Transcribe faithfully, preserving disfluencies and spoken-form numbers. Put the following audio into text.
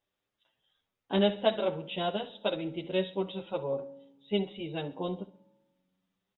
Han estat rebutjades per vint-i-tres vots a favor, cent sis en contra i